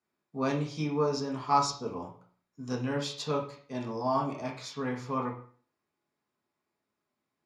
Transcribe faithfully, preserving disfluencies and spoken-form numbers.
When he was in hospital, the nurse took an long X-ray photo.